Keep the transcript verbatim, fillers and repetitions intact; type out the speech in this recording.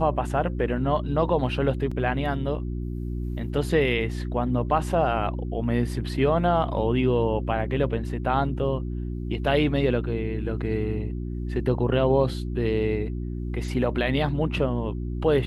va a pasar, pero no, no como yo lo estoy planeando. Entonces, cuando pasa, o me decepciona, o digo, ¿para qué lo pensé tanto? Y está ahí medio lo que, lo que se te ocurrió a vos, de que si lo planeas mucho, puede